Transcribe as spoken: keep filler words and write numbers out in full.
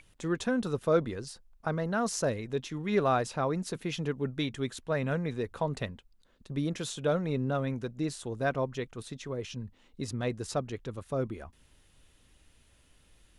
To return to the phobias, I may now say that you realize how insufficient it would be to explain only their content, to be interested only in knowing that this or that object or situation is made the subject of a phobia.